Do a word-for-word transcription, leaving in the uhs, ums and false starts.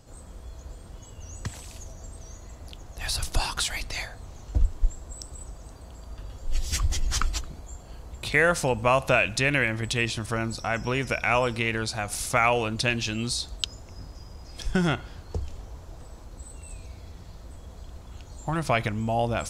There's a fox right there. Careful about that dinner invitation, friends. I believe the alligators have foul intentions. I wonder if I can maul that